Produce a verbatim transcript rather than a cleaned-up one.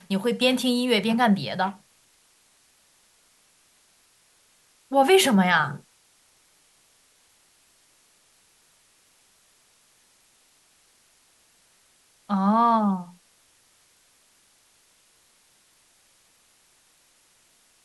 你会边听音乐边干别的。哇，为什么呀？哦